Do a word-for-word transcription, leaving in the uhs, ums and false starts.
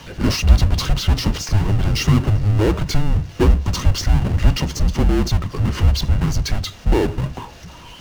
Er studierte Betriebswirtschaftslehre mit den Schwerpunkten Marketing, Bankbetriebslehre und Wirtschaftsinformatik an der Philipps-Universität Marburg.